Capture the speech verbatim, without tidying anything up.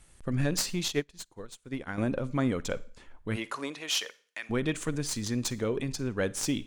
From hence he shaped his course for the island of Mayotta, where he cleaned his ship and waited for the season to go into the Red Sea.